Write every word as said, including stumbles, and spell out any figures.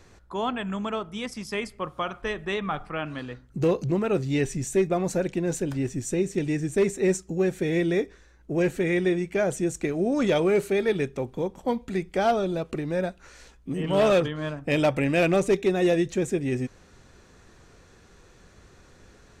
con el número dieciséis por parte de McFran Mele. Do, número dieciséis, vamos a ver quién es el dieciséis, y el dieciséis es U F L, U F L, Dica, así es que, uy, a U F L le tocó complicado en la primera. Ni en modo, la primera. En la primera, no sé quién haya dicho ese dieciséis.